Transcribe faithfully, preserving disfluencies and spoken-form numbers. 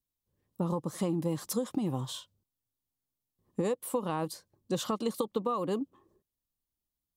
waarop er geen weg terug meer was. Hup, vooruit, de schat ligt op de bodem.